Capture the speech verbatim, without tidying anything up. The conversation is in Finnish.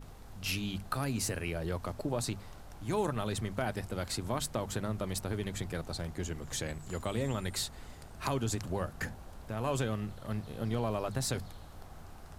G. Kaiseria, joka kuvasi journalismin päätehtäväksi vastauksen antamista hyvin yksinkertaiseen kysymykseen, joka oli englanniksi How does it work? Tämä lause on, on, on jollain lailla tässä